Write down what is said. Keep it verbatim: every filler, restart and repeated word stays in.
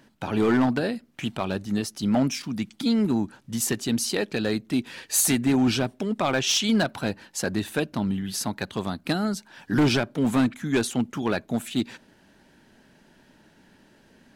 par les Hollandais, puis par la dynastie mandchoue des Qing au dix-septième siècle. Elle a été cédée au Japon par la Chine après sa défaite en mille huit cent quatre-vingt-quinze. Le Japon vaincu à son tour l'a confiée